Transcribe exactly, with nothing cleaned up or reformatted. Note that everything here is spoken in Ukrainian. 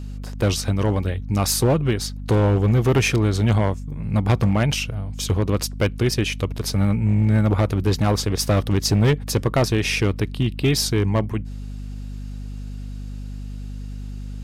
теж згенерований на Sotheby's, то вони вирішили за нього набагато менше, всього двадцять п'ять тисяч, тобто це не, не набагато відрізнялося від стартової ціни. Це показує, що такі кейси, мабуть,